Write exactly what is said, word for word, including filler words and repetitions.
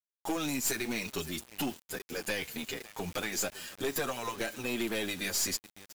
con l'inserimento di tutte le tecniche, compresa l'eterologa, nei livelli di assistenza